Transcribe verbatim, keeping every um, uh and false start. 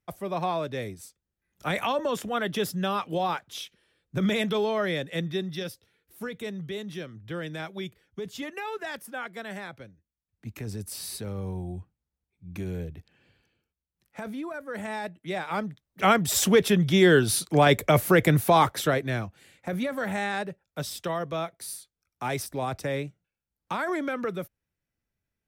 for the holidays. I almost want to just not watch The Mandalorian and then just freaking binge him during that week. But you know that's not going to happen because it's so good. Have you ever had, yeah, I'm I'm switching gears like a freaking fox right now. Have you ever had a Starbucks iced latte? I remember the